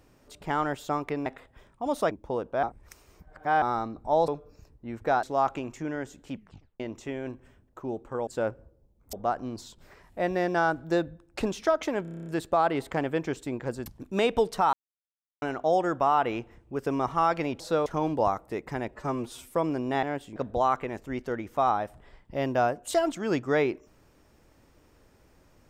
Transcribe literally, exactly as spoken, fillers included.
It's countersunken neck, almost like pull it back. Um, also, you've got locking tuners to keep in tune, cool pearl uh, buttons. And then uh, the construction of this body is kind of interesting because it's maple top on an older body with a mahogany so tone block that kind of comes from the neck. There's a block in a three thirty-five, and uh, it sounds really great.